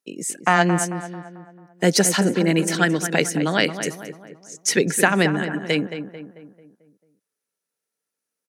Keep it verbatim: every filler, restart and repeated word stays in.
And there just hasn't been any time or space in life to, to examine that and think,